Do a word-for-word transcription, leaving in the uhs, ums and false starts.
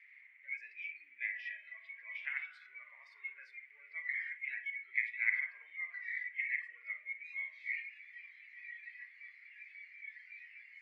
úgynevezett inkumbensek, akik a státuszkónak a haszonélvezők voltak, világ, hívjuk őket világhatalomnak, ilyenek voltak mondjuk a